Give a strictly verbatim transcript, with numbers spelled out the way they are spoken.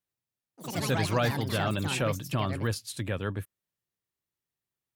He set his rifle down and shoved John's wrists together before